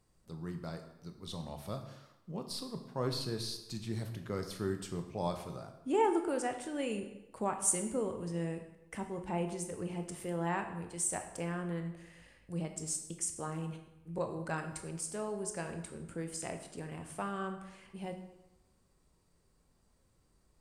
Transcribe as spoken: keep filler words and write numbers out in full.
the rebate that was on offer. What sort of process did you have to go through to apply for that? Yeah, look, it was actually quite simple. It was a couple of pages that we had to fill out, and we just sat down and we had to explain what we were going to install was going to improve safety on our farm. We had